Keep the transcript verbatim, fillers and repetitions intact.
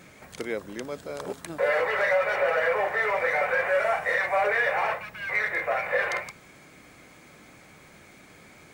Τρία βλήματα.